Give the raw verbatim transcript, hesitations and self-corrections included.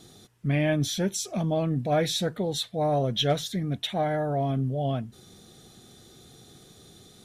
Man sits among bicycles while adjusting the tire on one.